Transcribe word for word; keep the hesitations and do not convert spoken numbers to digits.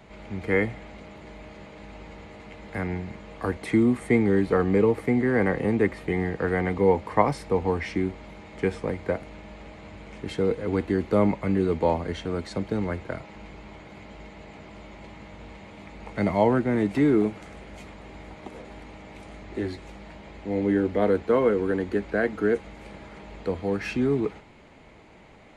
Okay? And our two fingers, our middle finger and our index finger, are gonna go across the horseshoe just like that. It should, with your thumb under the ball, it should look something like that. And all we're gonna do is, when we're about to throw it, we're gonna get that grip, the horseshoe